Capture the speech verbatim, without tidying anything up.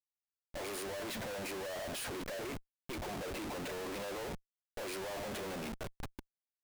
Els usuaris poden jugar en solitari i competir contra l'ordinador o jugar contra un amic.